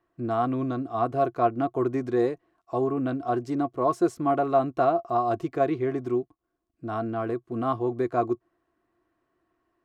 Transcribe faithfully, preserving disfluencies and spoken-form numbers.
ನಾನು ನನ್ ಆಧಾರ್ ಕಾರ್ಡ್ನ ಕೊಡ್ದಿದ್ರೆ ಅವ್ರು ನನ್ ಅರ್ಜಿನ ಪ್ರಾಸೆಸ್ ಮಾಡಲ್ಲ ಅಂತ ಆ ಅಧಿಕಾರಿ ಹೇಳಿದ್ರು. ನಾನ್ ನಾಳೆ ಪುನಾ ಹೋಗ್ಬೇಕಾಗುತ್.